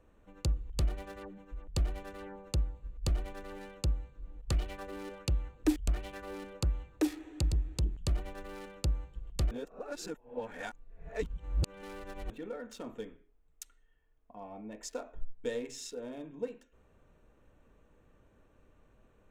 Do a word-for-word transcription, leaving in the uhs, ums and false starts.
You learned something. Uh, next up, bass and lead.